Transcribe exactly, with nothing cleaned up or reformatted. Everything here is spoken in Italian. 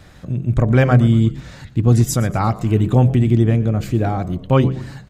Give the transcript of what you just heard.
un problema di, di posizione tattica, di compiti che gli vengono affidati. Poi